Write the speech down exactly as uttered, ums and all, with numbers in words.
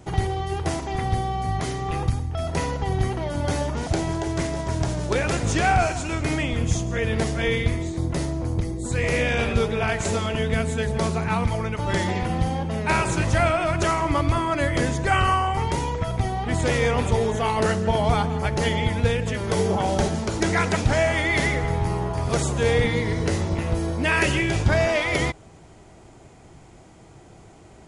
Well, the judge looked me straight in the face, said, look like, son, you got six months of alimony to pay. I said, Judge, all my money is gone. He said, I'm so sorry, boy, I can't let you go home. You got to pay or stay. Now you pay.